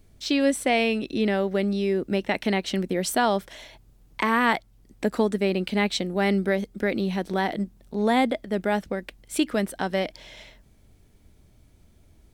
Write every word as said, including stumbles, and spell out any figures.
She was saying, you know, when you make that connection with yourself at the Cultivating Connection, when Brit- Brittany had led, led the breathwork sequence of it,